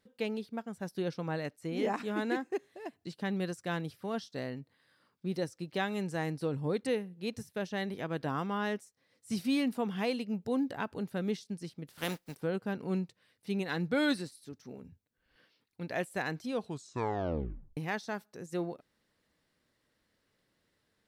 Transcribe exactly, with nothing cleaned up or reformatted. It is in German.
rückgängig machen. Das hast du ja schon mal erzählt, ja. Johanna. Ich kann mir das gar nicht vorstellen, wie das gegangen sein soll. Heute geht es wahrscheinlich, aber damals, sie fielen vom heiligen Bund ab und vermischten sich mit fremden Völkern und fingen an, Böses zu tun. Und als der Antiochus die Herrschaft so